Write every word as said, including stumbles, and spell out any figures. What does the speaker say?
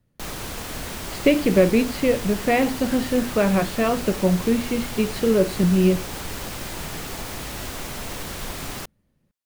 Stikje by bytsje befêstige se foar harsels de konklúzjes dy't se lutsen hie.